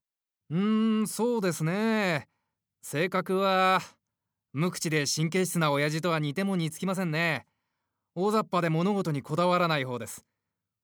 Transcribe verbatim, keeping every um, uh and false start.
うーん、そうですね。性格は無口で神経質な親父とは似ても似つきませんね。大雑把で物事にこだわらない方です。